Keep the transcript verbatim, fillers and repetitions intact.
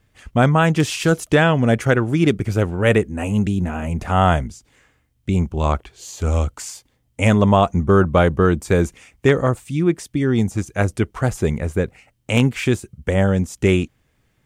My mind just shuts down when I try to read it because I've read it ninety-nine times. Being blocked sucks. Anne Lamott in Bird by Bird says, there are few experiences as depressing as that anxious, barren state